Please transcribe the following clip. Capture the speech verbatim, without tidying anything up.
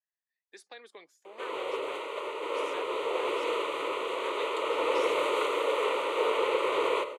This plane was going four hundred miles per hour.